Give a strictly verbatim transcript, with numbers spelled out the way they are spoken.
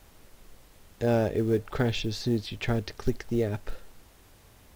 uh, it would crash as soon as you tried to click the app.